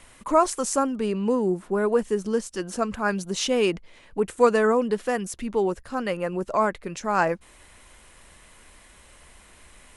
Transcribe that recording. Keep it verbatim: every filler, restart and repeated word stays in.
Across the sunbeam move, wherewith is listed sometimes the shade, which for their own defence people with cunning and with art contrive.